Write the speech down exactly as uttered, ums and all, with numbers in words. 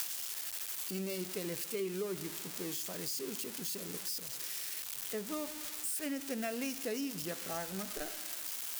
Είναι οι τελευταίοι λόγοι που είπε στους Φαρισαίους και τους έλεξε. Εδώ φαίνεται να λέει τα ίδια πράγματα